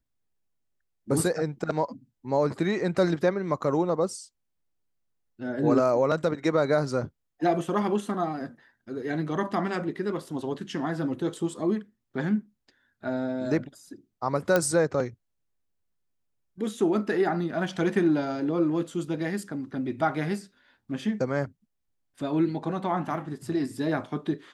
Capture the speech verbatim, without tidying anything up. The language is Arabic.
بس بص. انت ما ما قلتلي انت اللي بتعمل مكرونة بس، آه، ال... ولا ولا انت بتجيبها جاهزة؟ لا بصراحه، بص انا يعني جربت اعملها قبل كده بس ما ظبطتش معايا زي ما قلت لك، صوص قوي فاهم. آه ليه بت- بس. عملتها ازاي طيب؟ بص هو انت ايه يعني، انا اشتريت ال- اللي هو الوايت صوص ده جاهز، كان كان بيتباع جاهز. ماشي. تمام. فالمكرونه طبعا انت عارف بتتسلق ازاي، هتحط